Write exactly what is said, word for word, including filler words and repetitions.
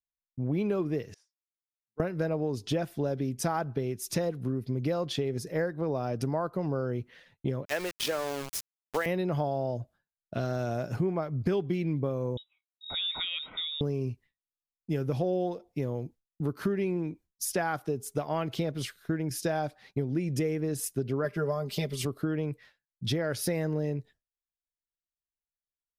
We know this. Brent Venables, Jeff Lebby, Todd Bates, Ted Roof, Miguel Chavis, Eric Valai, DeMarco Murray, you know, Emmett Jones, Brandon Hall, uh, who I, Bill Bedenbow, you know, the whole, you know, recruiting staff that's the on-campus recruiting staff, you know, Lee Davis, the director of on-campus recruiting, J R Sandlin,